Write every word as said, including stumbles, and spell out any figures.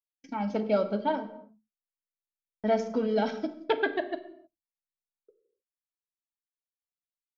Answer क्या होता था? रसगुल्ला।